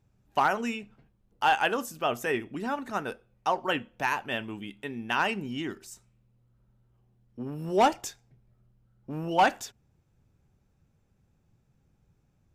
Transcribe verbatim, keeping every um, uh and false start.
Finally, I, I know this is about to say, we haven't gotten an outright Batman movie in nine years. What? What?